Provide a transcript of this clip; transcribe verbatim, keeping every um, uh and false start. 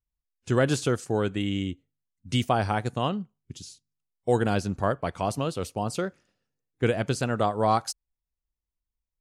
To register for the DeFi Hackathon, which is organized in part by Cosmos, our sponsor, go to epicenter dot rocks